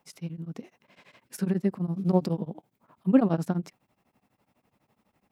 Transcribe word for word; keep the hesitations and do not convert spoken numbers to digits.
しているので、それでこの喉を村正さんって